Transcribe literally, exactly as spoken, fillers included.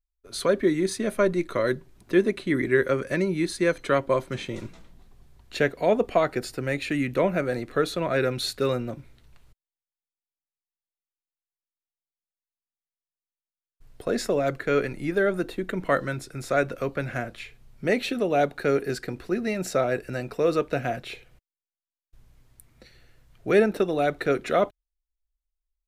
Swipe your U C F I D card through the key reader of any U C F drop-off machine. Check all the pockets to make sure you don't have any personal items still in them. Place the lab coat in either of the two compartments inside the open hatch. Make sure the lab coat is completely inside and then close up the hatch. Wait until the lab coat drops